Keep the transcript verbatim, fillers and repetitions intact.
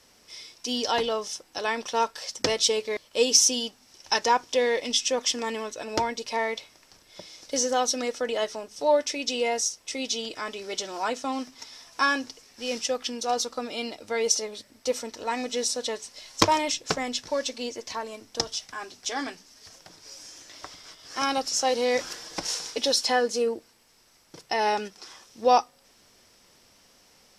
D. I Love alarm clock, the bed shaker. A. C. adapter, instruction manuals and warranty card. This is also made for the iPhone four, three G S, three G and the original iPhone. And the instructions also come in various different languages such as Spanish, French, Portuguese, Italian, Dutch and German. And at the side here, it just tells you um, what